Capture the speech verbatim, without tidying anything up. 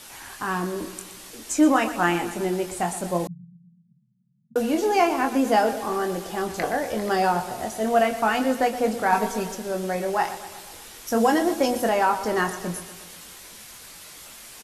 um, to my clients in an accessible way. So usually I have these out on the counter in my office, and what I find is that kids gravitate to them right away. So one of the things that I often ask kids